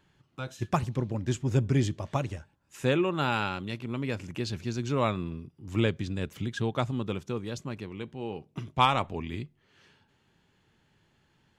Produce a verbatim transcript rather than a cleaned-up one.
Εντάξει. Υπάρχει προπονητής που δεν βρίζει παπάρια. Θέλω να, μια και μιλάμε για αθλητικές ευχές, δεν ξέρω αν βλέπεις Netflix. Εγώ κάθομαι το τελευταίο διάστημα και βλέπω πάρα πολύ.